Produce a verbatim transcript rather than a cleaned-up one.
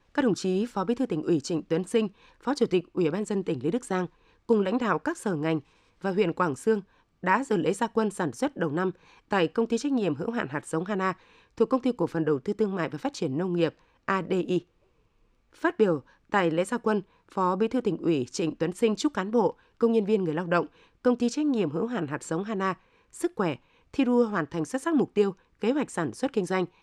các đồng chí Phó Bí thư Tỉnh ủy Trịnh Tuấn Sinh, Phó Chủ tịch Ủy ban nhân dân tỉnh Lê Đức Giang cùng lãnh đạo các sở ngành và huyện Quảng Xương đã dự lễ ra quân sản xuất đầu năm tại Công ty trách nhiệm hữu hạn hạt giống Hana thuộc Công ty Cổ phần Đầu tư Thương mại và Phát triển Nông nghiệp a đê i. Phát biểu tại lễ ra quân, Phó Bí thư Tỉnh ủy Trịnh Tuấn Sinh chúc cán bộ, công nhân viên, người lao động, Công ty trách nhiệm hữu hạn hạt giống Hana sức khỏe, thi đua hoàn thành xuất sắc mục tiêu, kế hoạch sản xuất kinh doanh